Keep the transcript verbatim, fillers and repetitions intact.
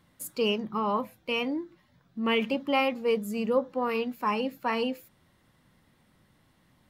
ten of ten multiplied with zero point five five